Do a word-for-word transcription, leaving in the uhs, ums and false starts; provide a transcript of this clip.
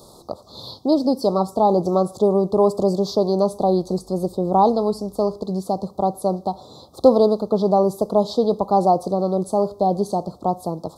Между тем, Австралия демонстрирует рост разрешений на строительство за февраль на восемь целых три десятых процента, в то время как ожидалось сокращение показателя на ноль целых пять десятых процента.